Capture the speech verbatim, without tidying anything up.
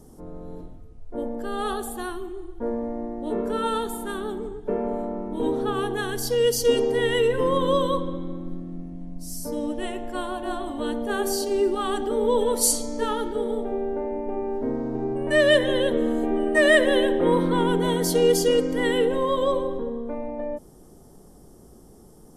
お母さんお母さんお話ししてよ。それから私はどうしたの？ねえねえお話ししてよ。